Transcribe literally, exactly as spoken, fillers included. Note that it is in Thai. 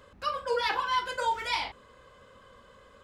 ก็มึงดูแลพ่อแม่ก็ดูไปดิ